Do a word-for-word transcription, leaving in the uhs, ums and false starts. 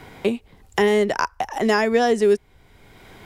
And I, and I realized it was